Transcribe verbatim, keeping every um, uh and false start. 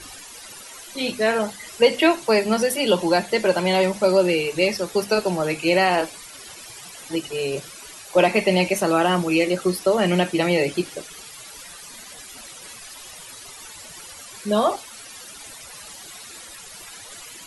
Sí, claro. De hecho, pues no sé si lo jugaste, pero también había un juego de, de eso, justo como de que era de que Coraje tenía que salvar a Muriel justo en una pirámide de Egipto. ¿No?